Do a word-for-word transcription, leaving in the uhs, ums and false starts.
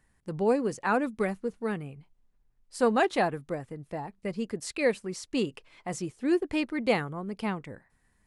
The boy was out of breath with running. So much out of breath, in fact, that he could scarcely speak as he threw the paper down on the counter.